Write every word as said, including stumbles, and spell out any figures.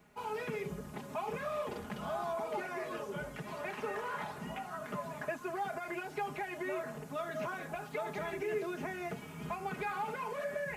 Oh, no! Oh, okay. It's a wrap! It's a wrap, baby. Let's go, K B. Fleur is hurt. Let's go, K B. To his head. Oh, my God. Oh, no. Wait a minute.